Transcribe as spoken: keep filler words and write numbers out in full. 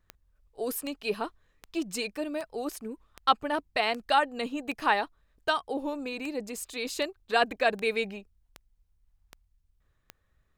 ਉਸ ਨੇ ਕਿਹਾ ਕੀ ਜੇਕਰ ਮੈਂ ਉਸ ਨੂੰ ਆਪਣਾ ਪੈਨ ਕਾਰਡ ਨਹੀਂ ਦਿਖਾਇਆ, ਤਾਂ ਉਹ ਮੇਰੀ ਰਜਿਸਟ੍ਰੇਸ਼ਨ ਰੱਦ ਕਰ ਦੇਵੇਗੀ।